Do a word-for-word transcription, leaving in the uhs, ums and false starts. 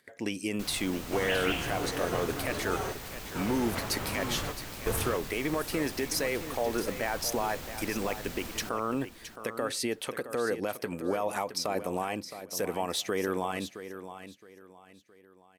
into where Travis d'Arnaud, the catcher, moved to catch the throw. Davey Martinez did say it called it a bad slide. He didn't like the big turn that Garcia took at third. It left him well outside the line instead of on a straighter line.